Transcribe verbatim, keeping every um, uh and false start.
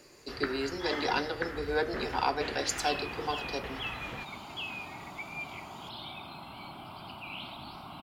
gewesen, wenn die anderen Behörden ihre Arbeit rechtzeitig gemacht hätten.